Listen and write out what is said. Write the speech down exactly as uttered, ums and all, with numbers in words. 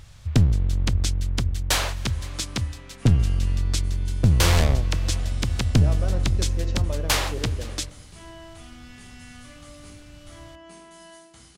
Ya ben açıkçası geçen bayram hiç yere gidemedim.